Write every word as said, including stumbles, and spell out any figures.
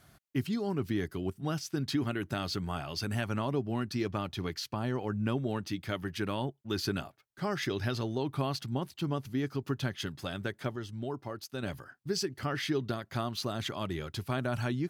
If you own a vehicle with less than two hundred thousand miles and have an auto warranty about to expire or no warranty coverage at all, listen up. CarShield has a low-cost month-to-month vehicle protection plan that covers more parts than ever. Visit carshield dot com slash audio to find out how you